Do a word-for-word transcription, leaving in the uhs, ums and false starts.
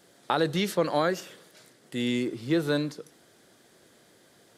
Alle die von euch, die hier sind